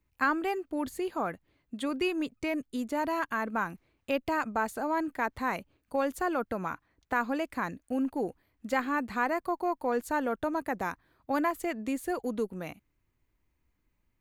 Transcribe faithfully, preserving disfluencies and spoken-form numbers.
ᱟᱢᱨᱮᱱ ᱯᱩᱲᱥᱤ ᱦᱚᱲ ᱡᱩᱫᱤ ᱢᱤᱫᱴᱟᱝ ᱤᱡᱟᱨᱟ ᱟᱨᱵᱟᱝ ᱮᱴᱟᱜ ᱵᱟᱥᱟᱣᱟᱱ ᱠᱟᱛᱷᱟᱭ ᱠᱚᱞᱥᱟᱞᱚᱴᱚᱢᱟ, ᱛᱟᱦᱚᱞᱮ ᱠᱷᱟᱱ ᱩᱱᱠᱩ ᱡᱟᱦᱟᱸ ᱫᱷᱟᱨᱟ ᱠᱚᱠᱚ ᱠᱚᱞᱥᱟᱞᱚᱴᱚᱢ ᱟᱠᱟᱫᱟ ᱚᱱᱟ ᱥᱮᱪ ᱫᱤᱥᱟᱹ ᱩᱫᱩᱜᱽ ᱢᱮ ᱾